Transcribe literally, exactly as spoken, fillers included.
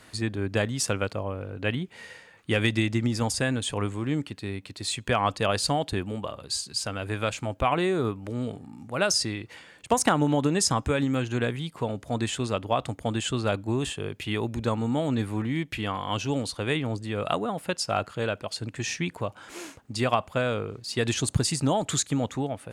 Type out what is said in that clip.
de Dali, Salvatore Dali. Il y avait des, des mises en scène sur le volume qui étaient, qui étaient super intéressantes et bon, bah, ça m'avait vachement parlé. Bon, voilà, c'est... je pense qu'à un moment donné, c'est un peu à l'image de la vie, quoi. On prend des choses à droite, on prend des choses à gauche, et puis au bout d'un moment, on évolue, puis un, un jour, on se réveille, on se dit ah ouais, en fait, ça a créé la personne que je suis, quoi. Dire après, euh, s'il y a des choses précises, non, tout ce qui m'entoure, en fait.